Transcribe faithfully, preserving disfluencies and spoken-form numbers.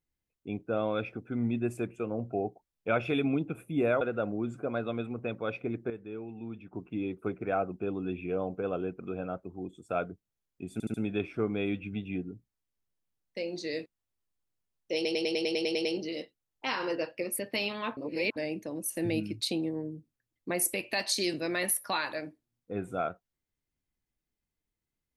Então, eu acho que o filme me decepcionou um pouco. Eu acho ele muito fiel à história da música, mas ao mesmo tempo eu acho que ele perdeu o lúdico que foi criado pelo Legião, pela letra do Renato Russo, sabe? Isso me deixou meio dividido. Entendi. Entendi. É, mas é porque você tem um apoio, né? Então você meio que tinha um- uma expectativa mais clara. Exato.